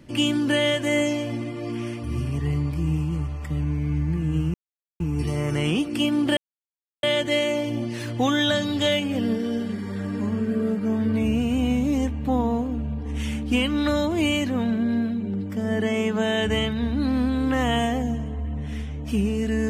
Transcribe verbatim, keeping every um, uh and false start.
உள்ளங்கையில் ஒழுகும் நீர் போல் என்னுயிரும் கரைவதென்ன இரு